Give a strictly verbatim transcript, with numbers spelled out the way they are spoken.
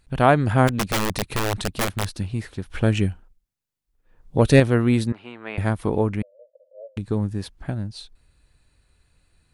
But I'm hardly going to care to give Mister Heathcliff pleasure. Whatever reason he may have for ordering me to go this penance.